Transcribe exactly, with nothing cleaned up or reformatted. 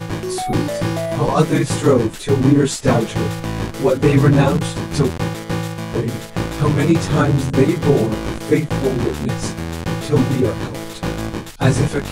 Sweet, how others strove to wear stouter what they renounced to brave. How many times they bore faithful witness till we are helped, as if a